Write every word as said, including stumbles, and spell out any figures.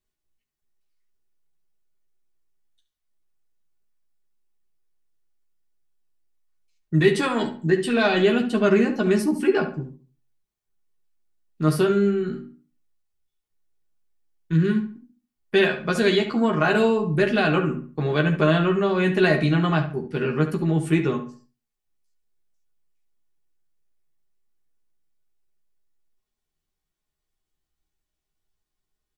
De hecho, de hecho la, ya las chaparridas también son fritas, pues. No son... Ujú. Pero pasa que ya es como raro verla al horno. Como ver empanada al horno, obviamente la de pino nomás, pues, pero el resto como frito.